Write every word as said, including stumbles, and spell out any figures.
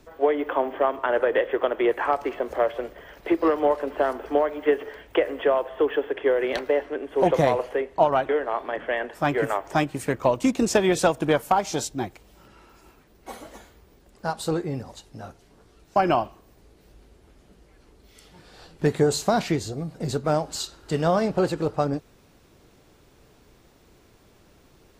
where you come from and about if you're going to be a half-decent person. People are more concerned with mortgages, getting jobs, social security, investment in social okay. policy. All right. You're not, my friend. Thank you're you. not. Thank you for your call. Do you consider yourself to be a fascist, Nick? Absolutely not, no. Why not? Because fascism is about denying political opponents